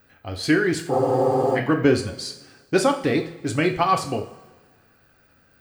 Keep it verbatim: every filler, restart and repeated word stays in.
a series for agribusiness. This update is made possible